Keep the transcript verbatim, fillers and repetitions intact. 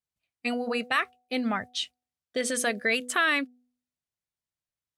and we'll be back in March. This is a great time